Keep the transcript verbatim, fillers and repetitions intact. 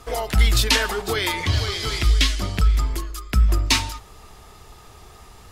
Walk each and every way.